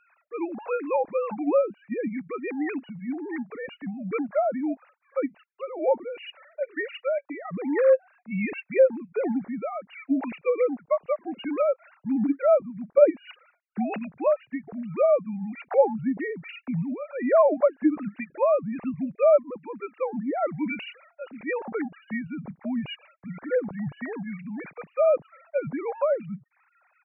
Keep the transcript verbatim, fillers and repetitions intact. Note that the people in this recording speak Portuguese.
Financiei o pagamento de um empréstimo bancário feito para obras. A festa é amanhã e este ano tem novidades. O restaurante passa a funcionar no mercado do peixe. Todo o plástico usado nos comes e bibs e no arraial vai ser reciclado e resultar na plantação de árvores. A região bem precisa, depois dos grandes incêndios do mês passado, haver mais de